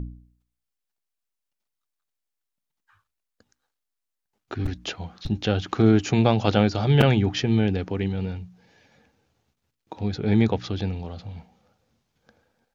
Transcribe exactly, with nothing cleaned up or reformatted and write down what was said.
그쵸. 진짜 그 중간 과정에서 한 명이 욕심을 내버리면은 거기서 의미가 없어지는 거라서.